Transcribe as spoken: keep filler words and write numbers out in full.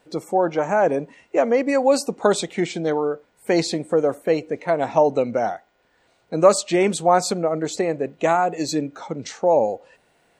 to forge ahead. And yeah, maybe it was the persecution they were facing for their faith that kind of held them back. And thus James wants them to understand that God is in control.